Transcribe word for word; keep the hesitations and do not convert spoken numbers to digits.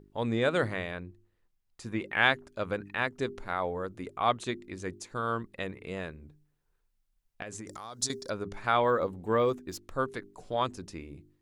On the other hand, to the act of an active power, the object is a term and end. As the object of the power of growth is perfect quantity,